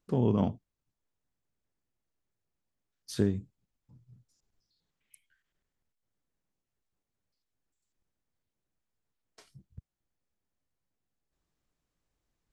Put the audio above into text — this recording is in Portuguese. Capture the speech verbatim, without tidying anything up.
Ou não? Sei.